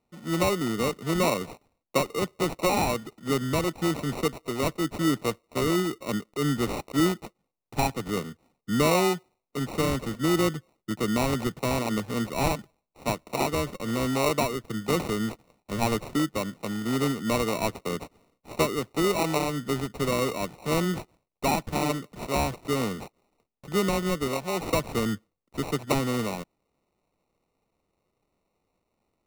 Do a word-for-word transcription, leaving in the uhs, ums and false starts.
you may need it, who knows? But if the God, your meditation sits directly to you, it's a free and indiscreet pathogen. No insurance is needed. You can manage your plan on the Hinge app, track progress, and learn more about your conditions and how to treat them from leading medical experts. Start your free online visit today at hinge.com slash James. Could you imagine that there's a whole section just explaining on it?